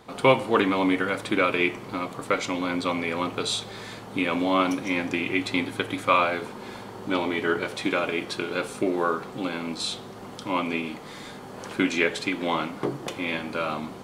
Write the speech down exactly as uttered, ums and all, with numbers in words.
twelve to forty millimeter f two point eight uh, professional lens on the Olympus E M one and the eighteen to fifty-five millimeter f two point eight to f four lens on the Fuji X T one. And um,